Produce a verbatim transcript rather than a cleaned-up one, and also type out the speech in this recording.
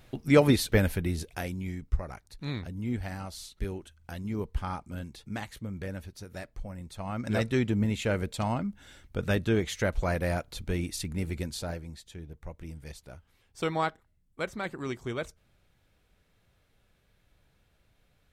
The obvious benefit is a new product, mm. a new house built, a new apartment, maximum benefits at that point in time. And yep. they do diminish over time, but they do extrapolate out to be significant savings to the property investor. So, Mike, let's make it really clear. Let's